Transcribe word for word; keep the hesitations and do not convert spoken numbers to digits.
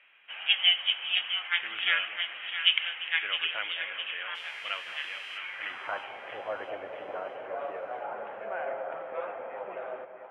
It was, uh, I did overtime with him in jail when I was in jail, and he tried so hard to convince me not to go to jail.